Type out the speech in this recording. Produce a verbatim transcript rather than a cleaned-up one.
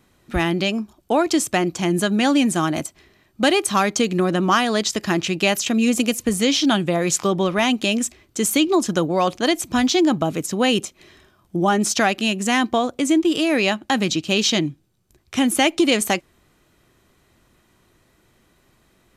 branding, or to spend tens of millions on it. But it's hard to ignore the mileage the country gets from using its position on various global rankings to signal to the world that it's punching above its weight. One striking example is in the area of education. Consecutive